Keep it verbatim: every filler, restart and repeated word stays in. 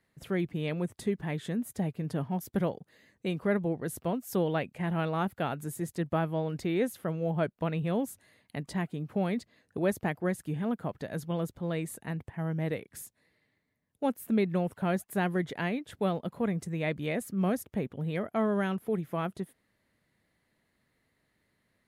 three p.m. with two patients taken to hospital. The incredible response saw Lake Cat Eye lifeguards assisted by volunteers from Warhope Bonny Hills and Tacking Point, the Westpac rescue helicopter, as well as police and paramedics. What's the Mid-North Coast's average age? Well, according to the A B S, most people here are around forty-five to